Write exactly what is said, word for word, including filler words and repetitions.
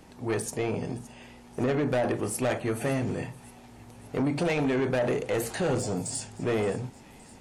West End, and everybody was like your family. And we claimed everybody as cousins then.